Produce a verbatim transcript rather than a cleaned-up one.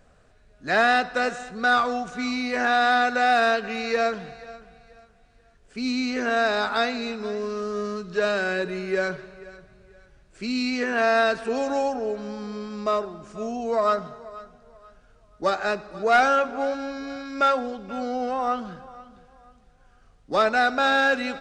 لا تسمع فيها لاغية فيها عين جارية فيها سرر مرفوعة وأكواب موضوعة ونمارق